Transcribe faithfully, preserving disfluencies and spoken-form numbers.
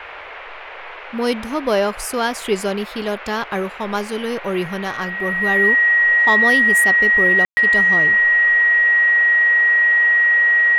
মধ্যবয়সছোৱা সৃজনীশীলতা আৰু সমাজলৈ অৰিহণা আগবঢ়োৱাৰো সময় হিচাপে পৰিলক্ষিত হয়।